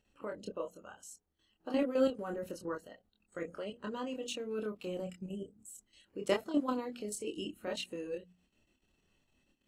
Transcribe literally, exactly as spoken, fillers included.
important to both of us. But I really wonder if it's worth it. Frankly, I'm not even sure what organic means. We definitely want our kids to eat fresh food,